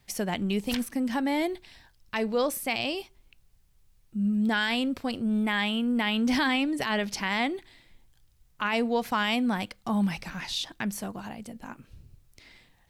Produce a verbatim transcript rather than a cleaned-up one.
so that new things can come in. I will say nine point nine nine times out of ten, I will find like, oh my gosh, I'm so glad I did that.